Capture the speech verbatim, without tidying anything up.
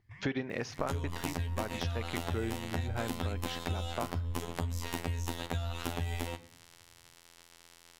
Für den S-Bahn-Betrieb war die Strecke Köln-Mülheim-Märkisch Gladbach